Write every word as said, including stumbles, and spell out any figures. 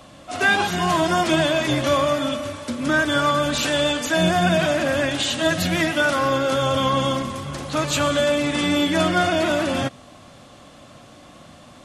در خونم ای گل من عاشق ز عشقت بیقرارم تو چو لیلی